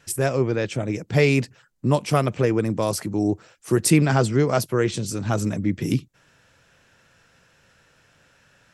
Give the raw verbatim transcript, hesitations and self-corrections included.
They're over there trying to get paid, not trying to play winning basketball for a team that has real aspirations and has an M V P.